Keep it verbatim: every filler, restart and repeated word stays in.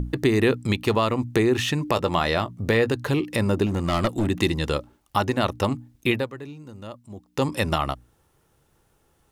പേര് മിക്കവാറും പേർഷ്യൻ പദമായ ബേദഖൽ എന്നതിൽ നിന്നാണ് ഉരുത്തിരിഞ്ഞത്, അതിനർത്ഥം ഇടപെടലിൽ നിന്ന് മുക്തം എന്നാണ്.